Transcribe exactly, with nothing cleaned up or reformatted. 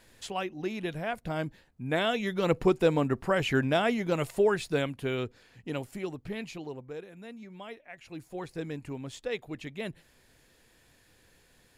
slight lead at halftime. Now you're going to put them under pressure. Now you're going to force them to, you know, feel the pinch a little bit, and then you might actually force them into a mistake, which, again,